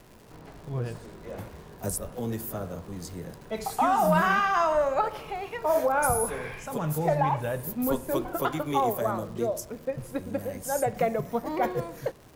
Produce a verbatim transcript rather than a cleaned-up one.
Go ahead. Yeah. As the only father who is here. Excuse oh, me. Oh, wow. Okay. Oh, wow. So, someone calls me dad. For, for, forgive me oh, if wow. I'm a bit. No, it's, nice. It's not that kind of podcast.